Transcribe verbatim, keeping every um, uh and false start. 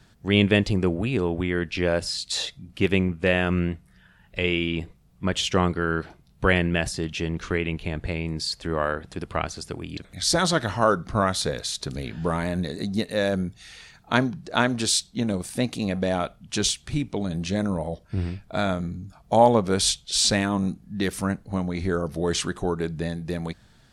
reinventing the wheel. We are just giving them a much stronger brand message and creating campaigns through our through the process that we use. It sounds like a hard process to me, Brian. Um, I'm I'm just you know thinking about just people in general. Mm-hmm. Um, all of us sound different when we hear our voice recorded than than we